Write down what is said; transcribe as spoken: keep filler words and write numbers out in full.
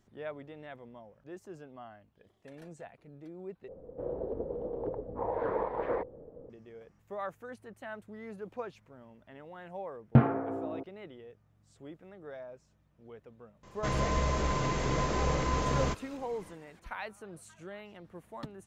Yeah, we didn't have a mower. This isn't mine. The things I can do with it. To do it. For our first attempt, we used a push broom, and it went horrible. I felt like an idiot sweeping the grass with a broom. For our second attempt, we drilled two holes in it, tied some string, and performed this